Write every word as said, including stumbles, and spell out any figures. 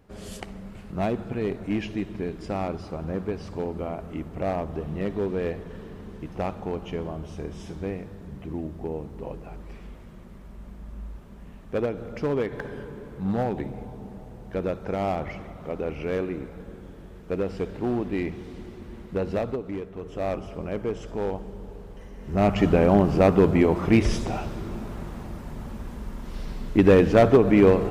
Najpre ištite carstva nebeskoga i pravde njegove i tako će vam se sve drugo dodati. Kada čovjek moli, kada traži, kada želi, kada se trudi da zadobije to carstvo nebesko, znači da je on zadobio Hrista i da je zadobio